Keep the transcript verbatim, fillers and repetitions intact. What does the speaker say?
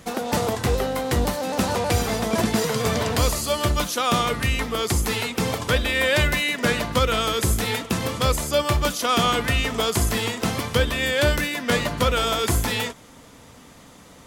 مەسەم بەچاوی مەستی بەلێوی مەی پەرستی مەسەم بەچاوی مەستی بەلێوی مەی پەرستی